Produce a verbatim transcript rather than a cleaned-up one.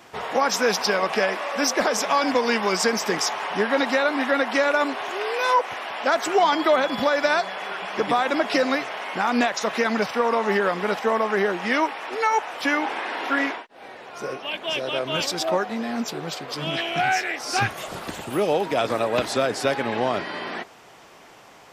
Watch this, Jim, okay? This guy's unbelievable, his instincts. You're going to get him, you're going to get him. Nope. That's one. Go ahead and play that. Goodbye to McKinley. Now next, okay, I'm going to throw it over here. I'm going to throw it over here. You, nope, two, three. Is that, is that uh, Missus Courtney Nance or Mister Jim Nance? The real old guys on that left side, second and one.